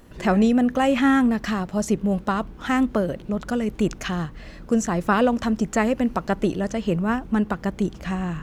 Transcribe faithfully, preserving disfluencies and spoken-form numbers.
แถวนี้มันใกล้ห้างนะคะพอสิบโมงปั๊บห้างเปิดรถก็เลยติดค่ะคุณสายฟ้าลองทำจิตใจให้เป็นปกติแล้วจะเห็นว่ามันปกติค่ะ